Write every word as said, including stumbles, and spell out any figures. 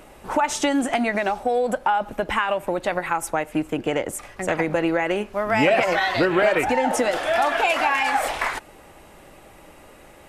questions, and you're going to hold up the paddle for whichever housewife you think it is. Okay. Is everybody ready? We're ready. Yes, okay. We're ready. Let's get into it. Okay, guys.